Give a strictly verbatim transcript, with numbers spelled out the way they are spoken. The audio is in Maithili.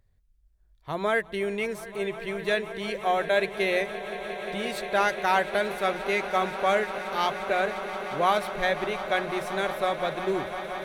हमर ट्विनिंग्स इनफ्यूजन टी ऑर्डरकेँ तीसटा कार्टनसभके comfort after wash fabric conditioner सँ बदलू।